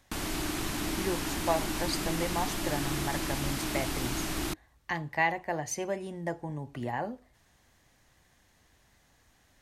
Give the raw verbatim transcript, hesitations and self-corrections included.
Llurs portes també mostren emmarcaments petris, encara que la seva llinda conopial